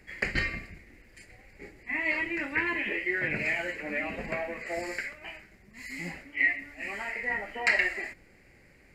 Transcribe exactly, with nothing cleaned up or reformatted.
Hey, I need a ladder. Sit here in the attic on the opposite corner.